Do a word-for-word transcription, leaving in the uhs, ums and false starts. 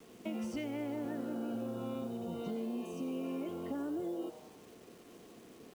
Exhale.